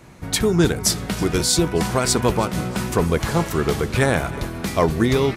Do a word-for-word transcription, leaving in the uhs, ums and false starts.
Two minutes with a simple press of a button from the comfort of the cab. A real